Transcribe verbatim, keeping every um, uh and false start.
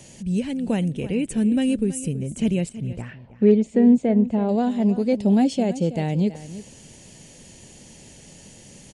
미한 관계를 전망해 볼 수 있는 자리였습니다. 윌슨 센터와 한국의 동아시아 재단이